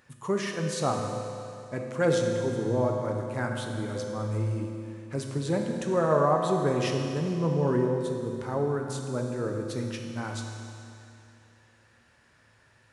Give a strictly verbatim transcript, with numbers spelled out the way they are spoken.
Kush and Saba, at present overawed by the camps of the Osmanli, has presented to our observation many memorials of the power and splendor of its ancient master.